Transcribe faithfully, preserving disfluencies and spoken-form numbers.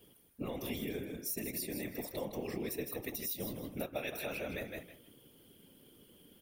Landrieux, sélectionné pourtant pour jouer cette compétition, n'apparaîtra jamais.